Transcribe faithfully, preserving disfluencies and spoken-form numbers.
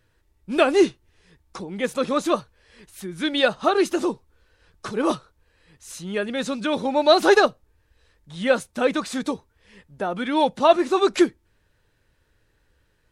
何？今月の表紙は鈴宮春日だぞ。これは新アニメーション情報も満載だ。ギアス大特集と ダブルオー パーフェクトブック。